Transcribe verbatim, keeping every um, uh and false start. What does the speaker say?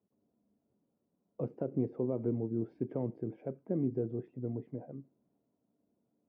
"Ostatnie słowa wymówił syczącym szeptem i ze złośliwym uśmiechem."